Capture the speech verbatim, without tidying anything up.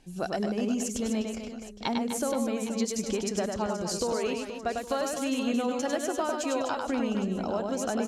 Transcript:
a ladies' clinic, and it's so amazing just to get to that part of the story. But firstly, you know, tell us about your upbringing. What was Ali